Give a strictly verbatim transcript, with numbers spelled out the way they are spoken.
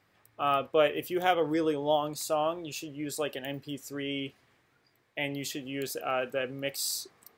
Uh, but if you have a really long song, you should use like an M P three, and you should use uh, the mix